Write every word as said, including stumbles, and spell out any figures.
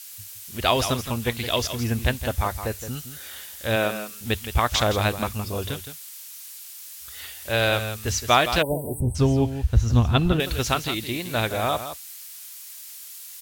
mit Ausnahme von wirklich ausgewiesenen Pendlerparkplätzen, äh, mit Parkscheibe halt machen sollte. Äh, des Weiteren ist es so, dass es noch andere interessante Ideen da gab.